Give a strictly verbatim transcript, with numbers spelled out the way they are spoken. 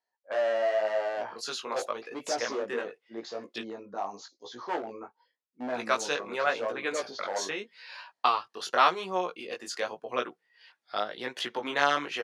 Eh, procesornas stabilitet ska man det liksom i en dansk position. Aplikace umělé inteligence v praxi a to z právního i etického pohledu. Jen připomínám, že